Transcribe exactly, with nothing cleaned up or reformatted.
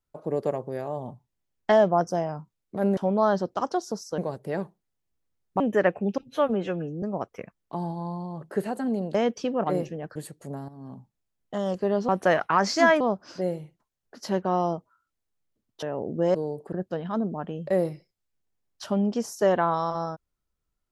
그러더라고요. 네, 맞아요. 맞는 전화해서 따졌었어요. 것 같아요. 사람들의 공통점이 좀 있는 것 같아요. 아, 그 사장님, 내 팁을 안 네, 주냐. 그러셨구나. 네, 그래서 맞아요. 아시아에서 네. 제가 왜 또 그랬더니 하는 말이 네. 전기세랑